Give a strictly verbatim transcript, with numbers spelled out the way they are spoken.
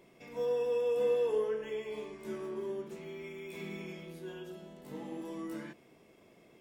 Morning, oh Jesus,